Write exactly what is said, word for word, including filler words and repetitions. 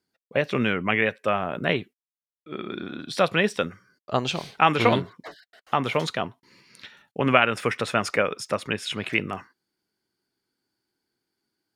vad heter hon nu? Margareta, nej, statsministern. Andersson. Andersson. Mm. Anderssonskan. Hon är världens första svenska statsminister som är kvinna.